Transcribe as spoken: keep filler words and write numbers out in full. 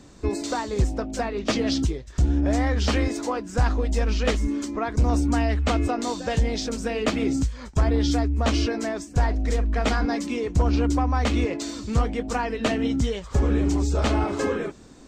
Устали и стоптали чешки. Эх, жизнь, хоть захуй держись. Прогноз моих пацанов в дальнейшем заебись. Порешать машины, встать крепко на ноги. Боже, помоги, ноги правильно веди. Хули мусора, хули